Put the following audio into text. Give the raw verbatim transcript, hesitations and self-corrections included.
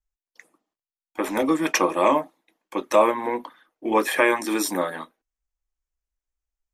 "Pewnego wieczora poddałem mu, ułatwiając wyznania."